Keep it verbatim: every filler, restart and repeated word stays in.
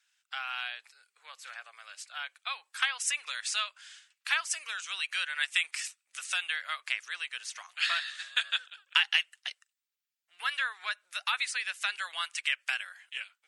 Uh, who else do I have on my list? Uh, oh, Kyle Singler. So, Kyle Singler is really good, and I think the Thunder... Okay, really good is strong, but I, I, I wonder what... The, obviously, the Thunder want to get better. Yeah.